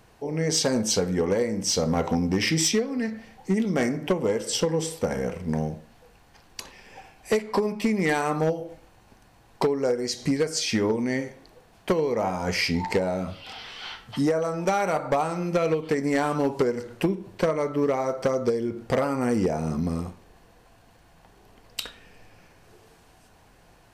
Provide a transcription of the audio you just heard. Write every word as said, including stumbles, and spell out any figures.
Pone senza violenza ma con decisione il mento verso lo sterno. E continuiamo con la respirazione toracica. Yalandhara Bandha lo teniamo per tutta la durata del pranayama.